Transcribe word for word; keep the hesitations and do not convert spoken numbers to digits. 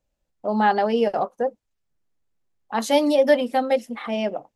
ومعنوية اكتر، عشان يقدر يكمل في الحياة بقى.